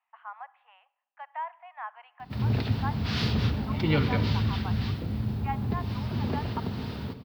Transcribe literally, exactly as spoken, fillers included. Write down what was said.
मध्ये कतारचे नागरिकत्व स्वीकारले.